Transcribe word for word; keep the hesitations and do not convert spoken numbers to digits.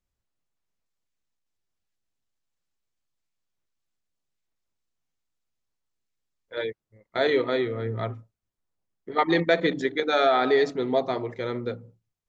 ايوه ايوه ايوه ايوه عارف. بيبقوا عاملين باكج كده عليه اسم المطعم والكلام ده.